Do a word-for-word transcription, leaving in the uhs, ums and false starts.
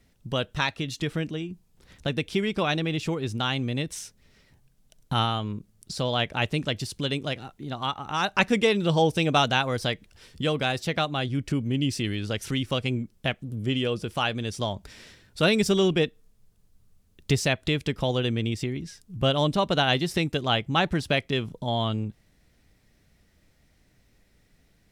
but packaged differently. Like the Kiriko animated short is nine minutes. Um, so like I think like just splitting like you know I, I I could get into the whole thing about that where it's like, yo guys, check out my YouTube mini series, like three fucking ep- videos at five minutes long. So I think it's a little bit deceptive to call it a mini series. But on top of that, I just think that like my perspective on